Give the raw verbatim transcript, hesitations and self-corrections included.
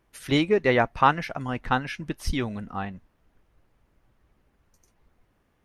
Pflege der japanisch-amerikanischen Beziehungen ein.